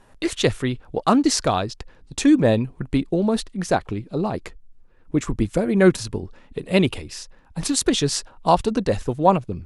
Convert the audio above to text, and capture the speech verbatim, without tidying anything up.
If Geoffrey were undisguised, the two men would be almost exactly alike, which would be very noticeable in any case, and suspicious after the death of one of them.